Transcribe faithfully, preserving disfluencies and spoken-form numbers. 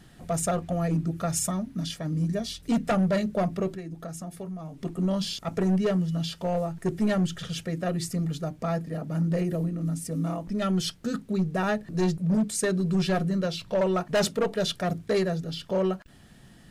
passar com a educação nas famílias e também com a própria educação formal, porque nós aprendíamos na escola que tínhamos que respeitar os símbolos da pátria, a bandeira, o hino nacional, tínhamos que cuidar desde muito cedo do jardim da escola, das próprias carteiras da escola.